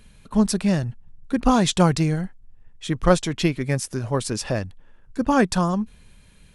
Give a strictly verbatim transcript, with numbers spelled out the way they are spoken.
Once again, goodbye, Star dear. She pressed her cheek against the horse's head. Goodbye, Tom.